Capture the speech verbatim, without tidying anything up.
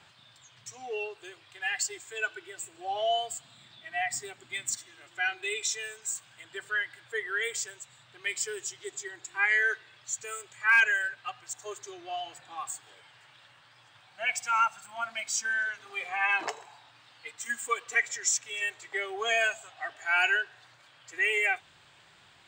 tool that can actually fit up against the walls and actually up against, you know, foundations and different configurations to make sure that you get your entire stone pattern up as close to a wall as possible. Next off is we want to make sure that we have a two foot texture skin to go with our pattern. Today, uh,